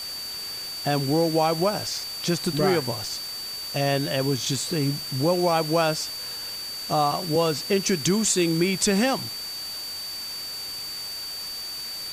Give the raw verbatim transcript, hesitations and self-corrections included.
and World Wide Wes, just the three right. of us. And it was just a World Wide Wes uh, was introducing me to him.